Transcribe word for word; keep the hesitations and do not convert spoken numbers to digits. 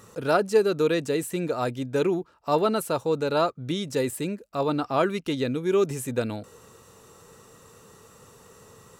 ರಾಜ್ಯದ ದೊರೆ ಜೈಸಿಂಗ್ ಆಗಿದ್ದರೂ, ಅವನ ಸಹೋದರ ಬಿ.ಜೈಸಿಂಗ್ ಅವನ ಆಳ್ವಿಕೆಯನ್ನು ವಿರೋಧಿಸಿದನು.